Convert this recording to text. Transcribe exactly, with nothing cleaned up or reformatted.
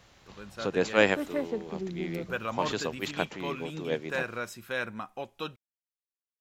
So that's why I have to, have to be cautious of which country you go to every time. Si ferma otto